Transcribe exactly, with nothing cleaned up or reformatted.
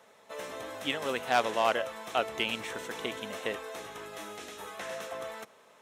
you don't really have a lot of, of danger for taking a hit.